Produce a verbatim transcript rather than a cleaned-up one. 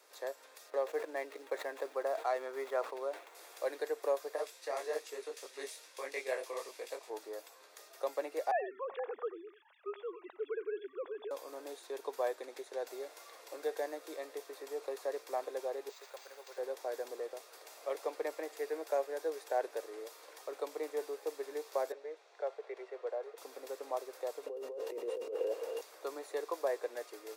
अच्छा, profit nineteen percent तक बढ़ा, आय में भी इजाफा हुआ है और इनका जो प्रॉफिट है चार हज़ार छः सौ छब्बीस पॉइंट ग्यारह करोड़ रुपए तक हो गया। कंपनी के उन्होंने इस शेयर को बाय करने की सलाह दी है। उनका कहना है कि एनटीपीसी जो कई सारे प्लांट लगा रही है जिससे कंपनी को बहुत ज़्यादा फायदा मिलेगा और कंपनी अपने क्षेत्र में काफ़ी ज़्यादा विस्तार कर रही है और कंपनी जो है दोस्तों बिजली उत्पादन भी काफ़ी तेज़ी से बढ़ा रही है। कंपनी का जो मार्केट कैप है बहुत ज़्यादा तेज़ी से बढ़ रहा है, तो हमें शेयर को बाय करना चाहिए।